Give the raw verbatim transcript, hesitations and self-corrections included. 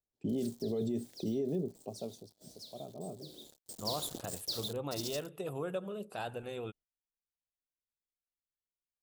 Esse negócio de E T, lembra que passaram essas, essas paradas lá, velho? Nossa, cara, esse programa aí era o terror da molecada, né? Eu